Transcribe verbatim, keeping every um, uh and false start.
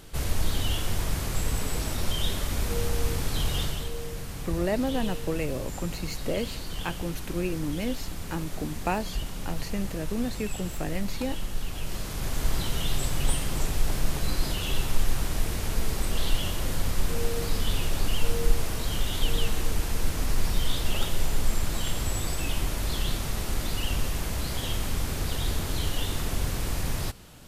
El problema de Napoleó consisteix a construir només amb compàs al centre d'una circumferència